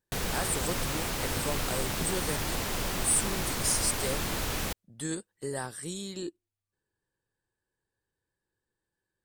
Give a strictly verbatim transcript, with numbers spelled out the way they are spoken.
À son retour, elle forme avec plusieurs amis Sound System de la Real